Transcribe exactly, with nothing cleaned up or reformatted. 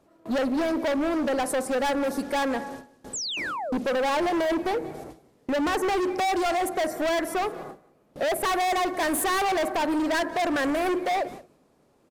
y el bien común de la sociedad mexicana. Y probablemente lo más meritorio de este esfuerzo es haber alcanzado la estabilidad permanente